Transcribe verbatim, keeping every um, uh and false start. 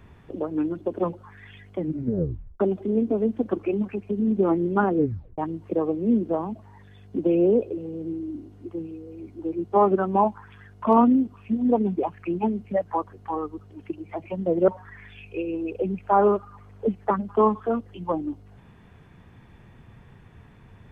Bueno, nosotros tenemos conocimiento de esto porque hemos recibido animales que han provenido de, eh, de, del hipódromo con síndromes de abstinencia por, por utilización de drogas eh, en estado espantoso y bueno,